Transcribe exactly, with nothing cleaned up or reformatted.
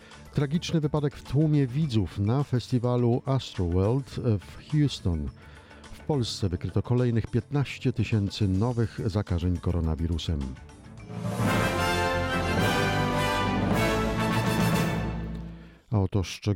Tragiczny wypadek w tłumie widzów na festiwalu Astroworld w Houston. W Polsce wykryto kolejnych piętnaście tysięcy nowych zakażeń koronawirusem. A oto szczegóły.